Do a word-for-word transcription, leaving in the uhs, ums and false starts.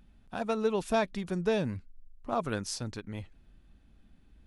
I have a little fact even then. Providence sent it me.